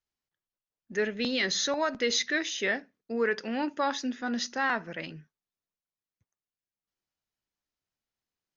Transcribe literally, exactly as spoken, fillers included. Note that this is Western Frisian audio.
Der wie in soad diskusje oer it oanpassen fan de stavering.